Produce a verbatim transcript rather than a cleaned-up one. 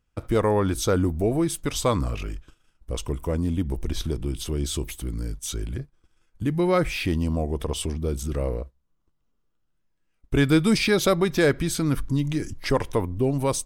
от первого лица любого из персонажей, поскольку они либо преследуют свои собственные цели, либо вообще не могут рассуждать здраво. Предыдущие события описаны в книге «Чертов дом. Восстание».